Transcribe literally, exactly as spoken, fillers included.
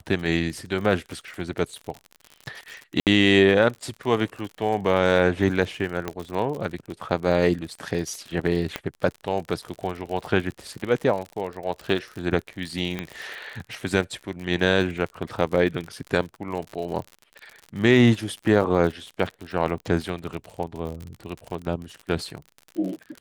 mais c'est dommage parce que je faisais pas de sport. Et un petit peu avec le temps, bah, j'ai lâché malheureusement, avec le travail, le stress, j'avais, j'avais pas de temps parce que quand je rentrais, j'étais célibataire encore. Je rentrais, je faisais la cuisine, je faisais un petit peu de ménage après le travail, donc c'était un peu long pour moi. Mais j'espère, euh, j'espère que j'aurai l'occasion de reprendre, euh, de reprendre la musculation.